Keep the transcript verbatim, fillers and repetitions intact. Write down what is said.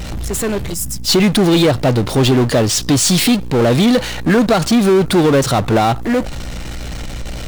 C'est ça notre liste. Chez Lutte ouvrière, pas de projet local spécifique pour la ville, le parti veut tout remettre à plat. Le